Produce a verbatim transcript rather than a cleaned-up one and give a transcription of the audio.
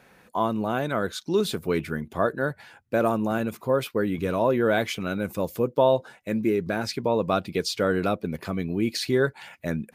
BetOnline, our exclusive wagering partner. BetOnline, of course, where you get all your action on N F L football, N B A basketball about to get started up in the coming weeks here, and